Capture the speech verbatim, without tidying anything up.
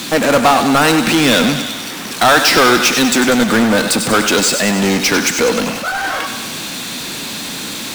At about nine p.m., our church entered an agreement to purchase a new church building.